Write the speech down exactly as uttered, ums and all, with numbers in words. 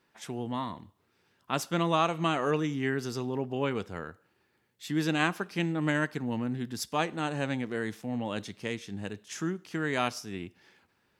actual mom. I spent a lot of my early years as a little boy with her. She was an African-American woman who, despite not having a very formal education, had a true curiosity